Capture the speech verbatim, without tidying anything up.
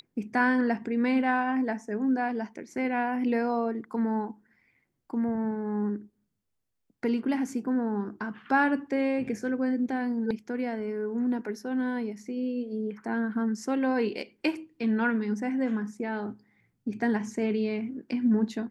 Están las primeras, las segundas, las terceras, luego como, como películas así como aparte, que solo cuentan la historia de una persona y así, y está Han Solo, y e- es enorme, o sea, es demasiado. Y están las series, es mucho.